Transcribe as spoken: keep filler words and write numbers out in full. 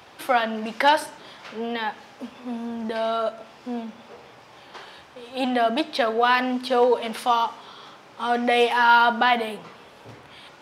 different because the in the picture one, two, and four uh, they are binding.